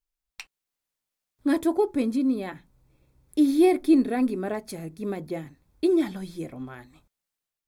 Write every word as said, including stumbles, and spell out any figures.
Ng'ato kopenji niya, iyier kind rangi marachar gi majan, inyalo yiero mane?